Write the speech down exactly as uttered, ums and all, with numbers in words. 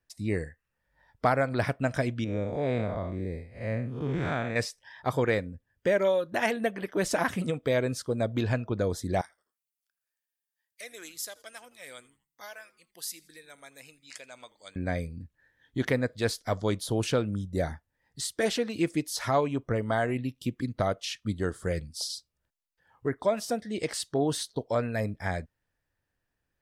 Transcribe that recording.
year. Parang lahat ng kaibigan. Oh, yes. Ako rin. Pero dahil nag-request sa akin yung parents ko na bilhan ko daw sila. Anyway, sa panahon ngayon, parang imposible naman na hindi ka na mag-online. You cannot just avoid social media, especially if it's how you primarily keep in touch with your friends. We're constantly exposed to online ads.